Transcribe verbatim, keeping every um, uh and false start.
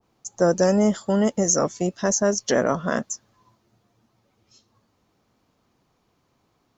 دادن خون اضافی پس از جراحت